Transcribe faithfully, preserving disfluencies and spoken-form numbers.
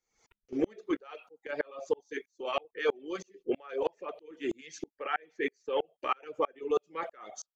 Muito cuidado, porque a relação sexual é hoje o maior fator de risco para a infecção para a varíola dos macacos.